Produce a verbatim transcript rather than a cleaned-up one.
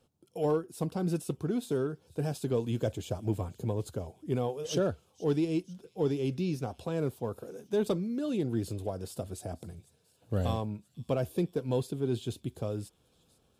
or sometimes it's the producer that has to go, you got your shot, move on, come on, let's go. You know, sure. Or the or the A D's not planning for it. There's a million reasons why this stuff is happening. Right. Um, but I think that most of it is just because